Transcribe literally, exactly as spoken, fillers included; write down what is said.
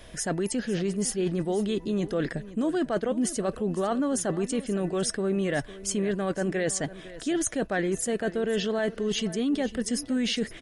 событиях из жизни Средней Волги и не только. Новые подробности вокруг главного события финно-угорского мира – Всемирного конгресса. Кировская полиция, которая желает получить деньги от протестующих,